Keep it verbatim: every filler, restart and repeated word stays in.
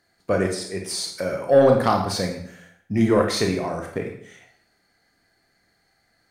but it's it's uh, all-encompassing New York City R F P.